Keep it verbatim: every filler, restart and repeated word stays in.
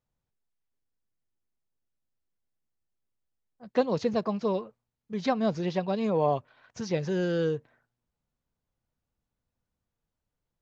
跟我现在工作比较没有直接相关，因为我之前是